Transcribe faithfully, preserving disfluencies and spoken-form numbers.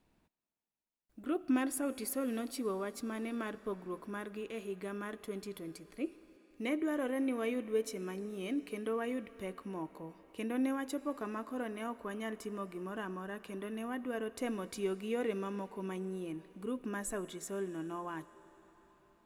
Grup mar Sauti Sol nochiwo wach mane mar pogruok margi e higa mar twenty twenty-three. Ne dwarore ni wayud weche manyien kendo wayud pek moko. Kendo ne wachopo kama koro ne ok wanyal timo gimoro amora kendo ne wadwaro temo tiyo gi yore mamoko manyien, grup ma Sauti Sol no nowacho.